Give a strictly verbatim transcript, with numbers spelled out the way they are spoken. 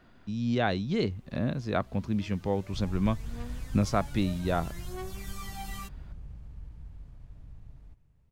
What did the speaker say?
I A I hein c'est à contribution pour tout simplement dans sa pays